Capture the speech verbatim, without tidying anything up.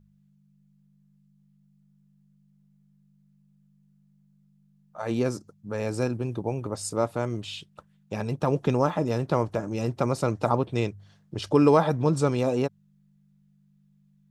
هي ز- هي زي البينج بونج، بس بقى فاهم مش يعني انت ممكن واحد، يعني انت ما بتاع يعني انت مثلا بتلعبوا اتنين، مش كل واحد ملزم